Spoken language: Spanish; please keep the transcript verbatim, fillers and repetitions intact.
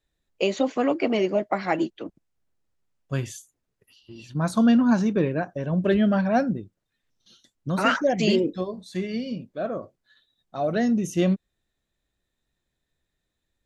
Eso fue lo que me dijo el pajarito. Pues es más o menos así, pero era, era un premio más grande. No sé Ah, si has sí. visto, sí, claro. Ahora en diciembre